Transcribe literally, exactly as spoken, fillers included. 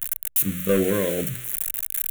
the world.